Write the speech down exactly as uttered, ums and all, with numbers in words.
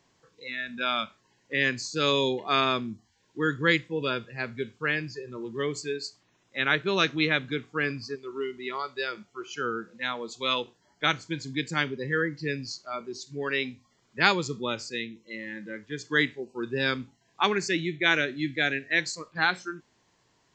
And uh, and so um, we're grateful to have good friends in the LaGrosses. And I feel like we have good friends in the room beyond them for sure now as well. Got to spend some good time with the Harringtons uh, this morning. That was a blessing, and uh, just grateful for them. I want to say you've got a you've got an excellent pastor.